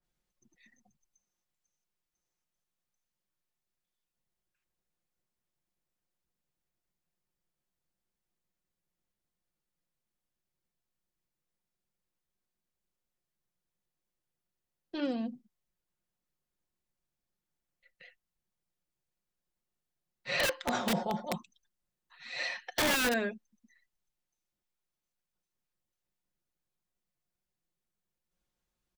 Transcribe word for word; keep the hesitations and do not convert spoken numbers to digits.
อืมโอ้โหเออ